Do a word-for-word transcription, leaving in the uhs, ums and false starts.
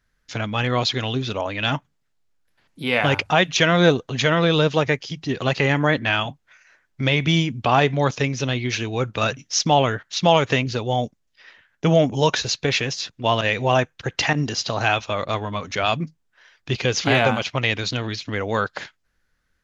infinite money, or else you're going to lose it all, you know? Yeah. Like I generally generally live like I keep like I am right now. Maybe buy more things than I usually would, but smaller smaller things that won't that won't look suspicious while I while I pretend to still have a, a remote job. Because if I have that Yeah. much money, there's no reason for me to work.